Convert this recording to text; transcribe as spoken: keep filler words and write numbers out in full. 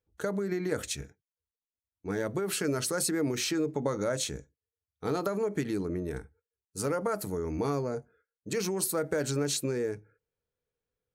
Кобыле легче. Моя бывшая нашла себе мужчину побогаче. Она давно пилила меня. Зарабатываю мало, дежурства опять же ночные.